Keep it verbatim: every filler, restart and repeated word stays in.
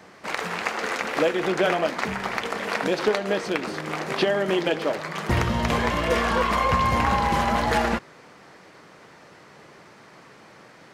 Ladies and gentlemen, Mister and Missus Jeremy Mitchell.